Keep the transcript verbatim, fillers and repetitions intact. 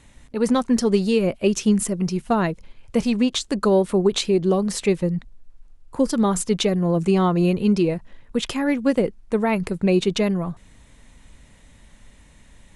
It was not until the year eighteen seventy-five that he reached the goal for which he had long striven. Quartermaster General of the Army in India, which carried with it the rank of Major General.